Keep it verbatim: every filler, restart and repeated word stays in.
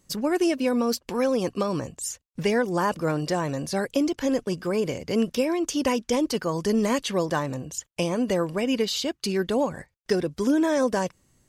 is worthy of your most brilliant moments. Their lab-grown diamonds are independently graded and guaranteed identical to natural diamonds, and they're ready to ship to your door. Go to Blue Nile dot com.